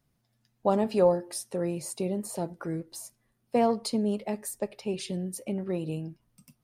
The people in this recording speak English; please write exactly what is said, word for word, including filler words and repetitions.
One of York's three student subgroups failed to meet expectations in reading.